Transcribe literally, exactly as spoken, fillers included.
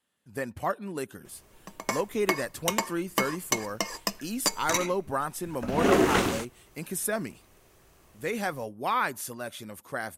than Parton Liquors, located at twenty-three thirty-four East Irelo Bronson Memorial Highway in Kissimmee. They have a wide selection of craft